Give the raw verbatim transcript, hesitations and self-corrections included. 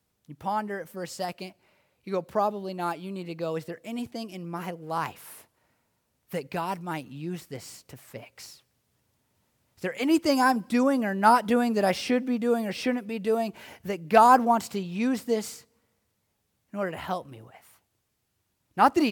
You ponder it for a second. You go, probably not. You need to go, is there anything in my life that God might use this to fix? Is there anything I'm doing or not doing that I should be doing or shouldn't be doing that God wants to use this in order to help me with? Not that he